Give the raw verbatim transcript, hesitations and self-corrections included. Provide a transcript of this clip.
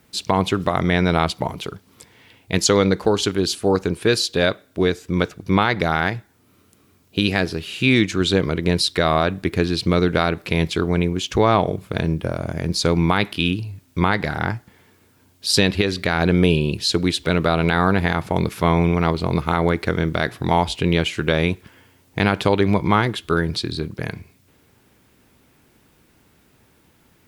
sponsored by a man that I sponsor. And so in the course of his fourth and fifth step with, with my guy, he has a huge resentment against God because his mother died of cancer when he was twelve. And uh, and so Mikey, my guy, sent his guy to me. So we spent about an hour and a half on the phone when I was on the highway coming back from Austin yesterday. And I told him what my experiences had been.